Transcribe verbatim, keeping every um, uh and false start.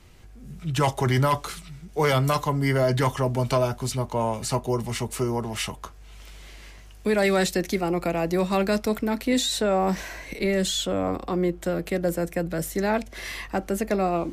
gyakorinak, olyannak, amivel gyakrabban találkoznak a szakorvosok, főorvosok. Újra jó estét kívánok a rádióhallgatóknak is, és amit kérdezett kedves Szilárd, hát ezekkel a